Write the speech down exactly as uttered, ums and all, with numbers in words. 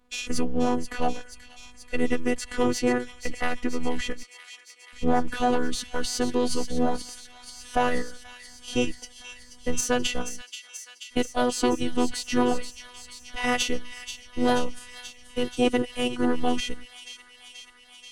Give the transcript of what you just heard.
is a warm color, and it emits cozier and active emotion. Warm colors are symbols of warmth, fire, heat, and sunshine. It also evokes joy, passion, love, and even anger emotion.